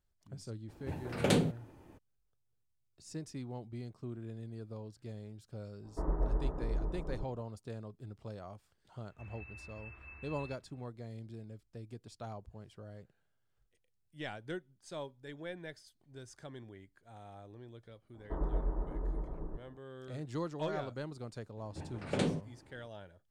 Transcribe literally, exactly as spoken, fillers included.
And so you figure since he won't be included in any of those games, because I think they I think they hold on to stand in the playoff hunt. I'm hoping so. They've only got two more games, and if they get the style points right. Yeah, they're so they win next this coming week. Uh, let me look up who they're playing real quick. Can I remember? And Georgia or oh, yeah. Alabama's going to take a loss too. So. East Carolina.